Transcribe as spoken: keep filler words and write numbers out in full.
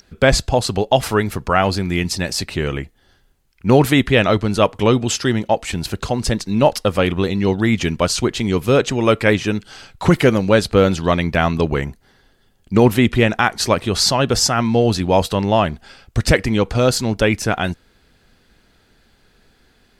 the best possible offering for browsing the internet securely. NordVPN opens up global streaming options for content not available in your region by switching your virtual location quicker than Wes Burns running down the wing. NordVPN acts like your cyber Sam Morsey whilst online, protecting your personal data and